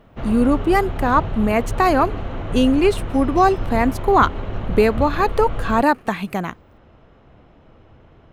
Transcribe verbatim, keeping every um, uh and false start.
European ᱠᱟᱯ match ᱛᱟᱭᱚᱢ English football fans ᱠᱚᱣᱟᱜ ᱵᱮᱣᱦᱟᱨ ᱫᱚ ᱠᱷᱟᱨᱟᱯ ᱛᱟᱦᱮᱸ ᱠᱟᱱᱟ ᱾